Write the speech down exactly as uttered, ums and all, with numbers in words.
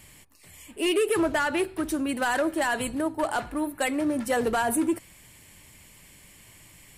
ED के मुताबिक कुछ उम्मीदवारों के आवेदनों को अप्रूव करने में जल्दबाजी दिखाई